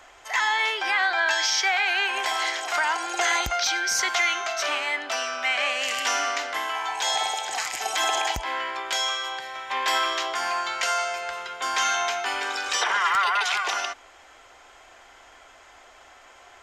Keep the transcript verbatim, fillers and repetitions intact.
A yellow shade, from my juice a drink can be made.